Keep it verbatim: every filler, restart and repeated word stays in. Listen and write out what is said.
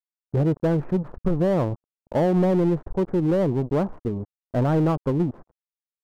Yet if thou shouldst prevail, all men in this tortured land will bless thee, and I not the least.